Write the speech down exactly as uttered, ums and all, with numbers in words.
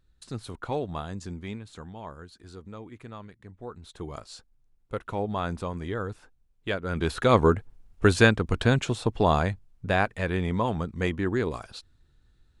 The existence of coal mines in Venus or Mars is of no economic importance to us, but coal mines on the Earth, yet undiscovered, present a potential supply that at any moment may be realized.